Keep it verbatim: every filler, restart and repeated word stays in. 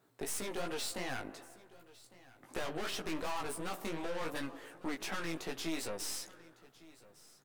They seem to understand that worshiping God is nothing more than returning to Jesus.